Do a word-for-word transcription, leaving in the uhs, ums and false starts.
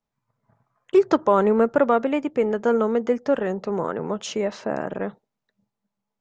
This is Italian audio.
Il toponimo è probabile dipenda dal nome del torrente omonimo, C F R.